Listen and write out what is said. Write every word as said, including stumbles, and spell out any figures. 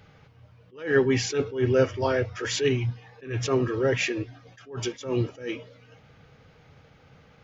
Later, we simply left life proceed in its own direction, towards its own fate.